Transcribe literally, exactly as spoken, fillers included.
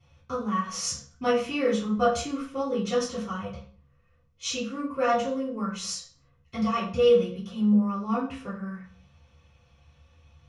Alas! my fears were but too fully justified. She grew gradually worse, and I daily became more alarmed for her.